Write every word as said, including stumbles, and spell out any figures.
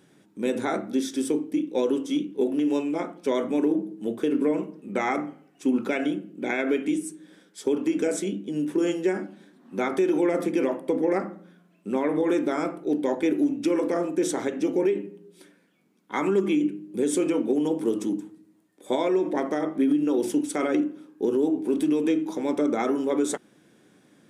मेधा, दृष्टिशक्ति, अरुचि, अग्निमंदा, चर्मरोग, मुखेर व्रण, दाँत, चुलकानी, डायाबेटिस, सर्दी काशी, इनफ्लुएंजा, दाँतेर गोड़ा थेके रक्त पड़ा, नड़बड़े दाँत और त्वकेर उज्ज्वलता आनते साहाय्य करे। आमलकिर भेषज गौण प्रचुर। फल और पाता विभिन्न असुख छाड़ाई और रोग प्रतिरोधक क्षमता दारुणभावे